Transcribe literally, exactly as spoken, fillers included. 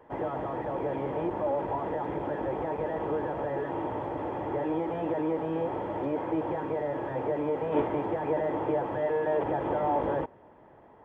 Attention Gallieni, pour Français archipel de Kerguelen vous appelle. Gallieni, Gallieni, ici Kerguelen, Gallieni, ici Kerguelen qui appelle quatorze.